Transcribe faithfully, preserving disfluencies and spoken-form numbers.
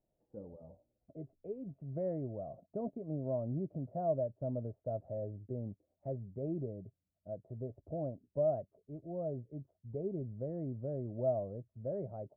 so well. It's aged very well. Don't get me wrong. You can tell that some of the stuff has been, has dated uh, to this point, but it was, it's dated very, very well. It's very high